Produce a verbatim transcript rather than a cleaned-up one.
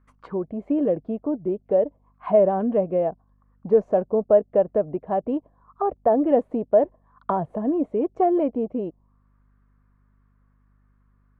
چھوٹی سی لڑکی کو دیکھ کر حیران رہ گیا جو سڑکوں پر کرتب دکھاتی اور تنگ رسی پر آسانی سے چل لیتی تھی۔